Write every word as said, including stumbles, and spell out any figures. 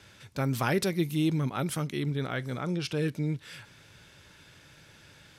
dann weitergegeben, am Anfang eben den eigenen Angestellten.